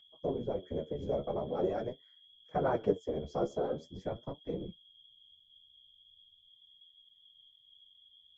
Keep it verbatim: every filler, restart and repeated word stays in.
O yüzden künefeciler falan var yani. Felaket severim. Sen sever misin dışarı tatlı yemeği?